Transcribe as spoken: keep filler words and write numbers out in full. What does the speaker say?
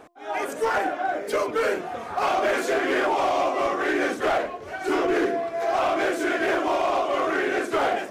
It's great to be a Michigan Wolverine. It's great to be a Michigan Wolverine. It's great.